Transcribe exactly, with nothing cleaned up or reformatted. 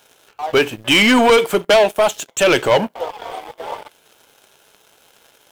But do you work for Belfast Telecom?